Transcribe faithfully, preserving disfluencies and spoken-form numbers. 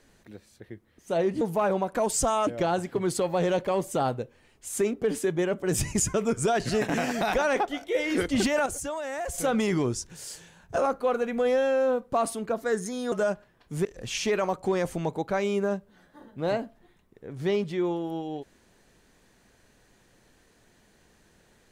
Saiu de vai uma calçada, é. casa e começou a varrer a calçada, sem perceber a presença dos agentes. Cara, que que é isso? Que geração é essa, amigos? Ela acorda de manhã, passa um cafezinho, dá, vê, cheira maconha, fuma cocaína, né? Vende o...